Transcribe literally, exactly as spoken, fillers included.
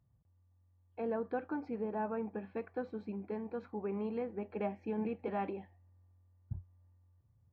El autor consideraba imperfectos sus intentos juveniles de creación literaria.